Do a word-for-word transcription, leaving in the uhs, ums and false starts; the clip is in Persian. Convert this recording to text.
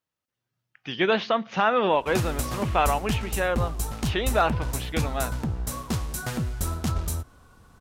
دیگه داشتم طعم واقعی زمستون رو فراموش میکردم که این برف خوشگل اومد.